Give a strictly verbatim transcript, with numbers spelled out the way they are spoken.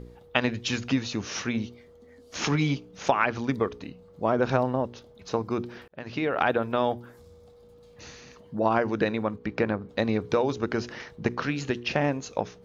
and it just gives you free free five liberty. Why the hell not? It's all good. And here I don't know why would anyone pick any of, any of those, because decrease the chance of